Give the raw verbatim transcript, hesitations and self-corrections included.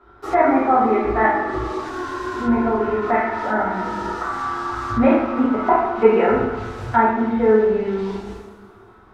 Can make all the effects, make all the effects, um, make the effect video. I can show you